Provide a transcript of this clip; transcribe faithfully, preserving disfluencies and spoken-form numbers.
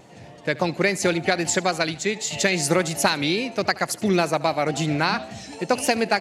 Te konkurencje, olimpiady trzeba zaliczyć. Część z rodzicami, to taka wspólna zabawa rodzinna. To chcemy tak